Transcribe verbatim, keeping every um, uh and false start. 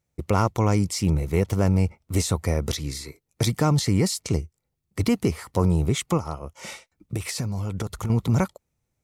vyplápolajícími větvemi vysoké břízy. Říkám si, jestli, kdybych po ní vyšplhal, bych se mohl dotknout mraku.